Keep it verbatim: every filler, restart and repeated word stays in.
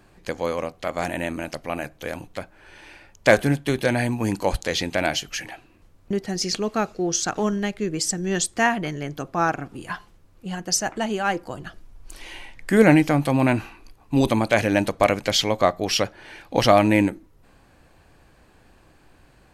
Te voi odottaa vähän enemmän näitä planeettoja, mutta täytyy nyt tyytyä näihin muihin kohteisiin tänä syksynä. Nythän siis lokakuussa on näkyvissä myös tähdenlentoparvia, ihan tässä lähiaikoina. Kyllä niitä on tuommoinen muutama tähdenlentoparvi tässä lokakuussa. Osa on niin